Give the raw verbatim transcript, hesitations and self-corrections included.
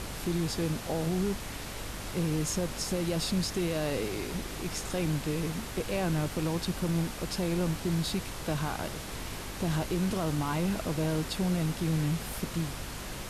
følgesvend overhovedet. Øh, så, så jeg synes, det er øh, ekstremt øh, beærende at få lov til at komme ind og tale om det musik, der har, der har ændret mig og været toneangivende, fordi